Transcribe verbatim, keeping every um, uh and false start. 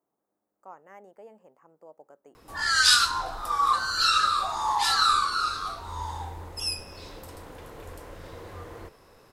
ก่อนหน้านี้ก็ยังเห็นทำตัวปกติ